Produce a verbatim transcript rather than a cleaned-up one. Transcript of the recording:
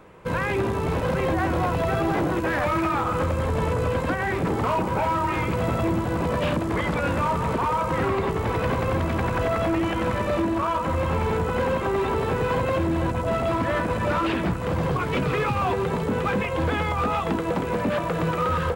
Hey! Please, everyone, get away from there! Hey! Don't worry! We will not harm you! Please, stop! There's nothing! Fucking kill! Fucking kill!